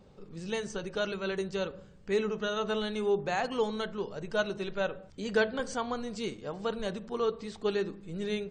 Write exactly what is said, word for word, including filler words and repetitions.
Vigilance అధికారులు వెల్లడించారు. పేలుడు పదార్థాలన్నీ ఓ బ్యాగ్ లో ఉన్నట్లు అధికారులు తెలిపారు. ఈ ఘటనకు సంబంధించి ఎవరిని అదుపులో తీసుకోలేదు. ఇంజనీరింగ్